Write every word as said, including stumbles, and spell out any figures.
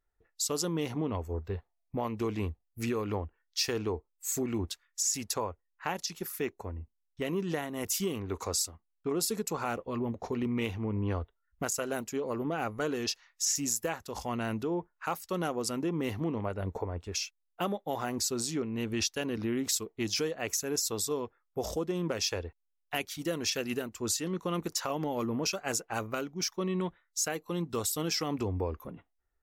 ساز مهمون آورده، ماندولین، ویولون، چلو، فلوت، سیتار، هر چی که فکر کنی. یعنی لعنتی این لوکاسون. درسته که تو هر آلبوم کلی مهمون میاد. مثلا توی آلبوم اولش سیزده تا خواننده و هفت تا نوازنده مهمون اومدن کمکش. اما آهنگسازی و نوشتن لیریکس و اجرای اکثر سازا با خود این بشره. اکیدن و شدیدن توصیه میکنم که تمام آلبوماشو از اول گوش کنین و سعی کنین داستانش رو هم دنبال کنین.